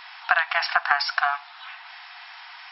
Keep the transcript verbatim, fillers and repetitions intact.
per a aquesta tasca.